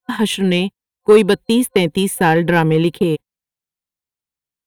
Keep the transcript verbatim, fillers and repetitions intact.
حشر نے کوئی بتیس تینتیس سال ڈرامے لکھے۔